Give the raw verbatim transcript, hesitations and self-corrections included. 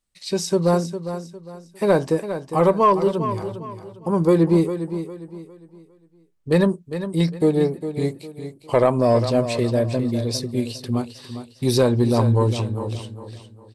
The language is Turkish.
Açıkçası ben herhalde araba alırım ya. Ama böyle bir benim benim ilk böyle büyük paramla alacağım şeylerden birisi büyük ihtimal güzel bir Lamborghini olur.